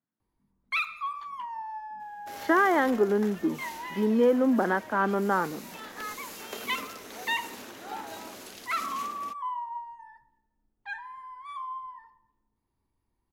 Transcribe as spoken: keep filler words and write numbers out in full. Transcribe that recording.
Triangle ndụ dị n'elu mgbanaka anụnụ anụnụ.